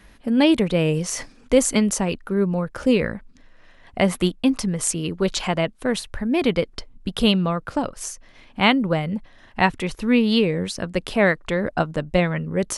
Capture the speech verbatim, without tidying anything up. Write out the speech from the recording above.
In later days, this insight grew more clear, as the intimacy which had at first permitted it became more close, and when, after three years of the character of the Baron Ritz